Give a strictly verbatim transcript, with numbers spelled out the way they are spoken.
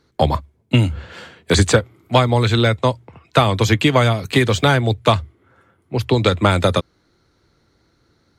oma. Mm. Ja sitten se vaimo oli silleen, että no, tää on tosi kiva ja kiitos näin, mutta musta tuntuu, että mä en tätä